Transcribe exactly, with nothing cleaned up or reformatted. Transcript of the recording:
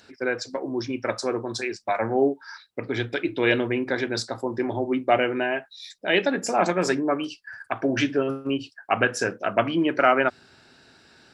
které třeba umožní pracovat dokonce i s barvou, protože to, i to je novinka, že dneska fonty mohou být barevné. A je tady celá řada zajímavých a použitelných abeced. A baví mě právě na